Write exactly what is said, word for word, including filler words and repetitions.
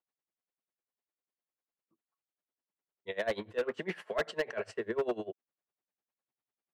É, a Inter é um time forte, né, cara? Você vê o